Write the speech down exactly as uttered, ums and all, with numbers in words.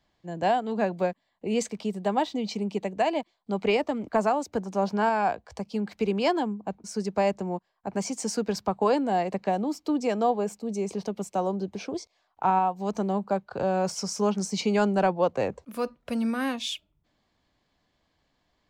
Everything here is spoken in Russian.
да, ну, как бы есть какие-то домашние вечеринки и так далее, но при этом, казалось бы, ты должна к таким к переменам, судя по этому, относиться супер спокойно. И такая, ну, студия, новая студия, если что, под столом запишусь. А вот оно как э, сложно сочиненно работает. Вот, понимаешь,